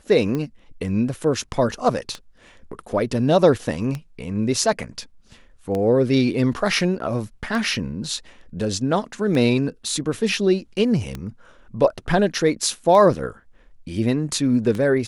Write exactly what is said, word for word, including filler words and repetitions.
thing in the first part of it, but quite another thing in the second. For the impression of passions does not remain superficially in him, but penetrates farther, even to the very